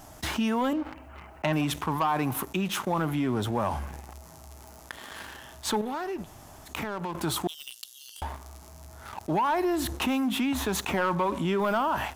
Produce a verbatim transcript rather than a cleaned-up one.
healing, and he's providing for each one of you as well. So why did he care about this world? Why does King Jesus care about you and I?